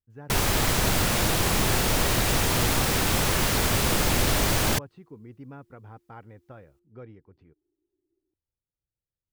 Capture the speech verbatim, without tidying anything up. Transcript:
पछिको मितिमा प्रभाव पार्ने तय गरिएको थियो।